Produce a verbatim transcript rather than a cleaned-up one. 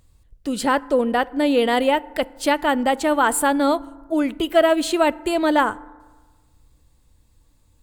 तुझ्या तोंडातनं येणाऱ्या कच्च्या कांद्याच्या वासानं उलटी करावीशी वाटतेय मला.